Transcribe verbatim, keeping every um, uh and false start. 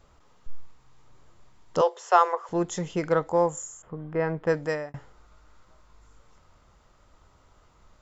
топ самых лучших игроков ген тэ дэ